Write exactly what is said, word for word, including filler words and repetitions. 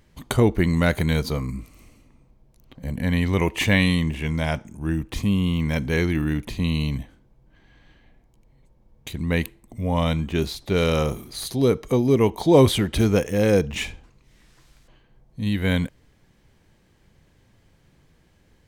coping mechanism. And any little change in that routine, that daily routine, can make one just uh, slip a little closer to the edge. Even